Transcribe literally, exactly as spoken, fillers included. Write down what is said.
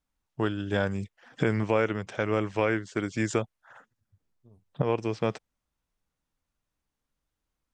وال يعني الانفايرمنت حلوة، الفايبز لذيذة. مم. أنا برضه سمعت.